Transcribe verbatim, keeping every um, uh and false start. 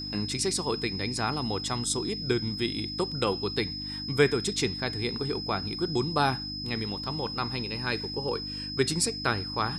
Chính sách xã hội tỉnh đánh giá là một trong số ít đơn vị top đầu của tỉnh về tổ chức triển khai thực hiện có hiệu quả nghị quyết bốn mươi ba ngày mười một tháng một năm hai nghìn không trăm hai mươi hai của Quốc hội về chính sách tài khóa